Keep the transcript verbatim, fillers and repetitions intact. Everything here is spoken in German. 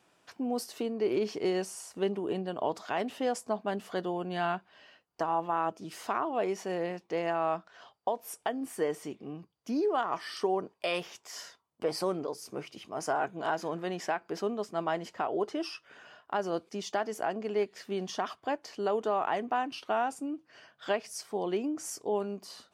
musst, finde ich, ist, wenn du in den Ort reinfährst nach Manfredonia, da war die Fahrweise der Ortsansässigen, die war schon echt besonders, möchte ich mal sagen. Also, und wenn ich sage besonders, dann meine ich chaotisch. Also die Stadt ist angelegt wie ein Schachbrett, lauter Einbahnstraßen, rechts vor links und